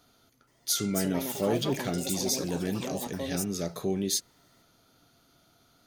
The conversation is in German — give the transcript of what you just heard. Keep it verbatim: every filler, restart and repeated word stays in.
Zu meiner Freude kam dieses Element auch in Herrn Sacconis